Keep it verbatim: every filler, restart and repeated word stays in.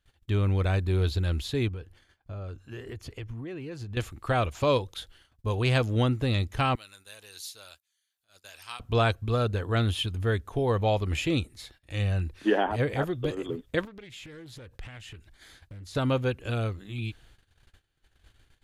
doing what I do as an M C, but uh, it's it really is a different crowd of folks. But we have one thing in common, and that is uh, uh, that hot black blood that runs to the very core of all the machines. And yeah, everybody absolutely. everybody shares that passion, and some of it uh, you,